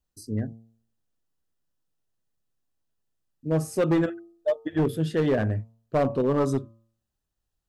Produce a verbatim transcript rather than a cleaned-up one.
ya. Nasılsa benim biliyorsun şey yani. Pantolon hazır.